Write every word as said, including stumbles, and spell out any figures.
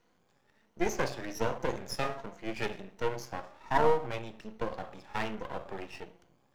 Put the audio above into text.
This has resulted in some confusion in terms of how many people are behind the operation.